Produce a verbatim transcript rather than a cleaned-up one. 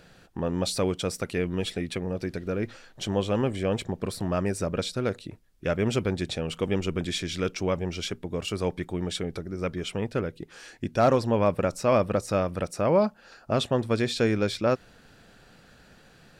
masz cały czas takie myśli i ciągnoty i tak dalej, czy możemy wziąć, po prostu mamie zabrać te leki? Ja wiem, że będzie ciężko, wiem, że będzie się źle czuła, wiem, że się pogorszy, zaopiekujmy się i tak dalej, zabierzmy jej te leki. I ta rozmowa wracała, wracała, wracała, aż mam dwadzieścia ileś lat.